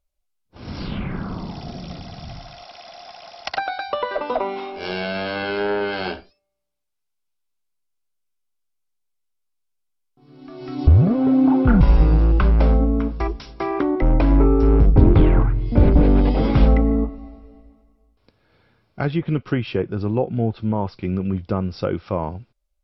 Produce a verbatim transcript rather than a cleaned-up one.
As you can appreciate, there's a lot more to masking than we've done so far.